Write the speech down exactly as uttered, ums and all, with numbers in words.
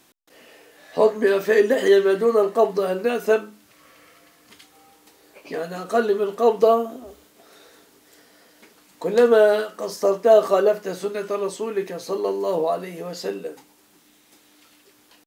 حكم إعفاء اللحية ما دون القبضة هل نأثم؟ يعني أقل من القبضة كلما قصرتها خالفت سنة رسولك صلى الله عليه وسلم.